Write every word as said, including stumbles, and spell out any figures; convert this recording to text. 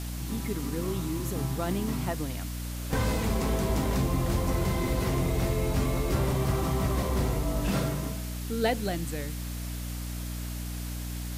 He could really use a running headlamp. Lead Lenser.